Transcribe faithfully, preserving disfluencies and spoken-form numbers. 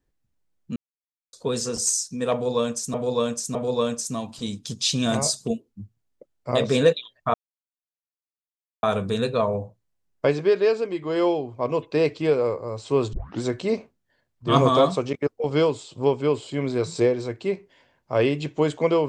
coisas mirabolantes, nabolantes, nabolantes, não, que, que tinha Ah, antes. Pô. É ah, bem sim. legal, cara, bem legal. Mas beleza, amigo. Eu anotei aqui a- as suas dicas aqui. Dei anotado Aham. sua dica. Eu vou ver os, vou ver os filmes e as séries aqui. Aí depois, quando eu